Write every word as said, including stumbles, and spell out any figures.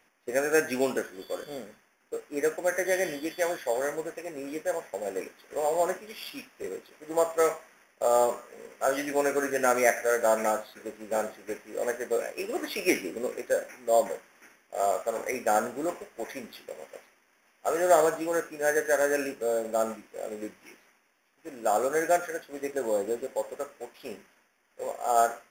সেখানে তার জীবনটা শুরু করে। তো এরকম একটা জায়গায় নিজেকে আমি শহরের মধ্যে থেকে নিয়ে যেতে আমার সময় লেগেছে এবং আমার অনেক কিছু শিখতে হয়েছে। শুধুমাত্র আমি যদি মনে করি যে না আমি একটা গান নাচ শিখেছি, গান শিখেছি, অনেকে এগুলো তো শিখেছি, এগুলো এটা নর্মাল, কারণ এই গানগুলো খুব কঠিন ছিল আমার কাছে। আমি ধরো আমার জীবনে তিন হাজার চার হাজার গান দিতে আমি লিখ দিয়েছি, কিন্তু লালনের গান সেটা ছবি দেখলে বোঝা যায় যে কতটা কঠিন। তো আর